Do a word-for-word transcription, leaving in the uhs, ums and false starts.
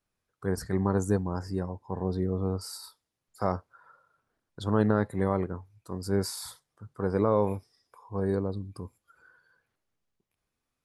Pero es que el mar es demasiado corrosivo, o sea, es- o sea, eso no hay nada que le valga. Entonces, pues, por ese lado, jodido el asunto.